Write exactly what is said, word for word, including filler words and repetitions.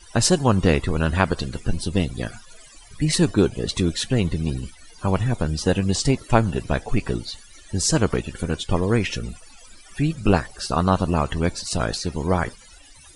I said one day to an inhabitant of Pennsylvania, "Be so good as to explain to me how it happens that an estate founded by Quakers is celebrated for its toleration. Freed blacks are not allowed to exercise civil rights.